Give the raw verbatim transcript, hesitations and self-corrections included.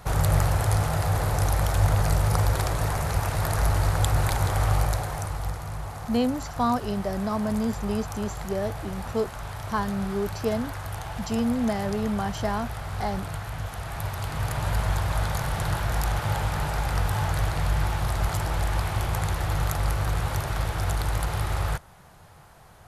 Names found in the nominees list this year include Phan Yu-Tien, Jean-Marie Marchal, and